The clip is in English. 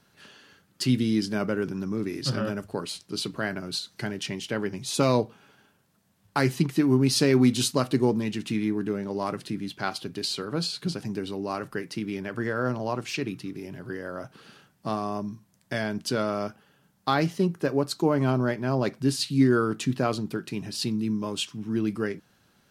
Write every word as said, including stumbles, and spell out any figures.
T V is now better than the movies. Uh-huh. And then, of course, The Sopranos kind of changed everything. So I think that when we say we just left a golden age of T V, we're doing a lot of T V's past a disservice, because I think there's a lot of great T V in every era and a lot of shitty T V in every era. Um, and uh, I think that what's going on right now, like this year, two thousand thirteen, has seen the most really great